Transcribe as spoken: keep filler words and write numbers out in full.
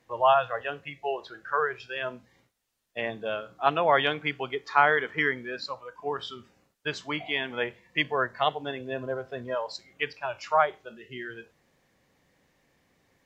the lives of our young people, to encourage them. And uh, I know our young people get tired of hearing this over the course of this weekend. They people are complimenting them and everything else. It gets kind of trite for them to hear that